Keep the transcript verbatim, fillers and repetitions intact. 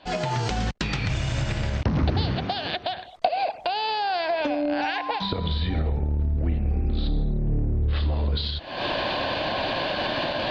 Sub-Zero wins. Flawless.